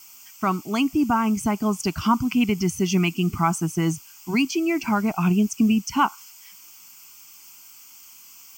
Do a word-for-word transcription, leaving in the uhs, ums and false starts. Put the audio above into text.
From lengthy buying cycles to complicated decision-making processes, reaching your target audience can be tough.